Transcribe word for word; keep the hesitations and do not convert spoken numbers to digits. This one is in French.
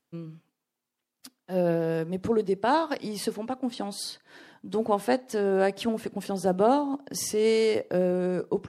Euh, mais pour le départ, ils ne se font pas confiance. Donc, en fait, euh, à qui on fait confiance d'abord ? C'est euh, aux